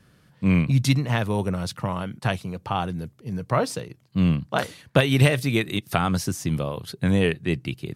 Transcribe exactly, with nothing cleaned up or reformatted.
Mm. You didn't have organised crime taking a part in the in the proceeds. Mm. Like, but you'd have to get pharmacists involved, and they're they're dickheads.